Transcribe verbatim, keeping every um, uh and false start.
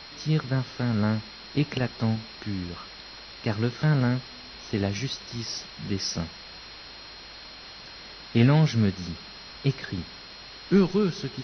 tire d'un fin lin éclatant, pur, car le fin lin, c'est la justice des saints. Et l'ange me dit, écris, heureux ceux qui